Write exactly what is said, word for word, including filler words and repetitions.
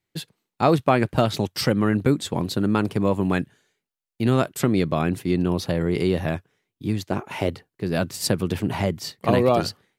I was buying a personal trimmer in Boots once, and a man came over and went, you know that trimmer you're buying for your nose hair or your ear hair? Use that head, because it had several different heads, connectors. Oh, right.